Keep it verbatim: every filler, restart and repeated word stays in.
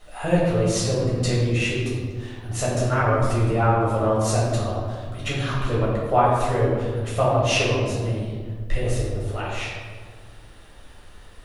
Hercules still continued shooting and sent an arrow through the arm of an old centaur, which unhappily went quite through and fell on Chiron's knee, piercing the flesh.